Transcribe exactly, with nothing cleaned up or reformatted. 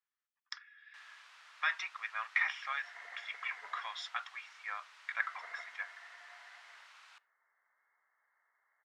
Mae'n digwydd mewn celloedd wrth i glwcos adweithio gydag ocsigen.